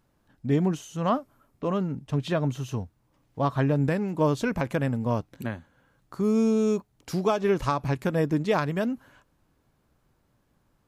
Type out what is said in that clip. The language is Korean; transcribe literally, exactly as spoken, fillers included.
뇌물수수나 또는 정치자금 수수와 관련된 것을 밝혀내는 것. 네. 그 두 가지를 다 밝혀내든지 아니면